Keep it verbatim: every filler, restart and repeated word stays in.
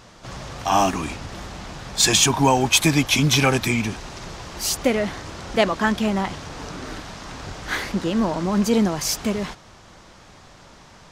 アーロイ、接触は掟で禁じられている。知ってる。でも関係ない。義務を重んじるのは知ってる。